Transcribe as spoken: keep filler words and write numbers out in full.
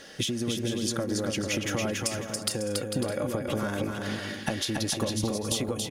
She's always been a discovery writer. She tried to write off her plan, and she just got bored. She got